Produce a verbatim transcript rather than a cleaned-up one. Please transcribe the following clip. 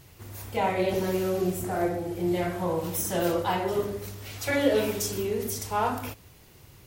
Gary and Naomi's garden in their home. So I will turn it over to you to talk.